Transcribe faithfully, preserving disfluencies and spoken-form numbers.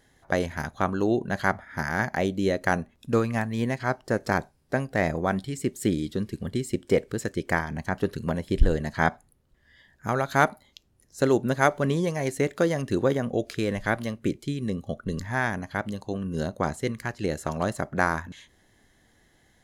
ไปหาความรู้นะครับหาไอเดียกันโดยงานนี้นะครับจะจัดตั้งแต่วันที่สิบสี่จนถึงวันที่สิบเจ็ดพฤศจิกายนนะครับจนถึงวันอาทิตย์เลยนะครับเอาละครับสรุปนะครับวันนี้ยังไงเซตก็ยังถือว่ายังโอเคนะครับยังปิดที่หนึ่งพันหกร้อยสิบห้านะครับยังคงเหนือกว่าเส้นค่าเฉลี่ยสองร้อยสัปดาห์